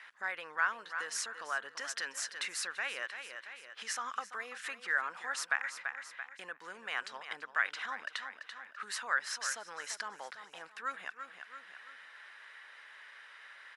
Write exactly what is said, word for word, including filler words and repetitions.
Riding round this circle at a distance to survey it, he saw a brave figure on horseback, in a blue mantle and a bright helmet, whose horse suddenly stumbled and threw him.